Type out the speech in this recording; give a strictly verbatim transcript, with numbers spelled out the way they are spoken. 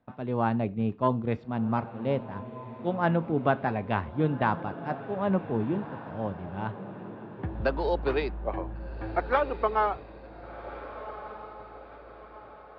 Paliwanag ni Congressman Marcoleta kung ano po ba talaga yun dapat at kung ano po yung totoo, di ba? Nag-ooperate. Uh-huh. At lalo pa nga,